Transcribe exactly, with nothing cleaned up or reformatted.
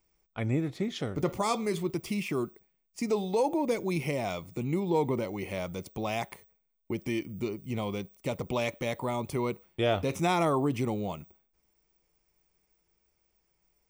I need a t-shirt. But the problem is with the t-shirt, see the logo that we have, the new logo that we have that's black with the, the you know, that got the black background to it. Yeah. That's not our original one.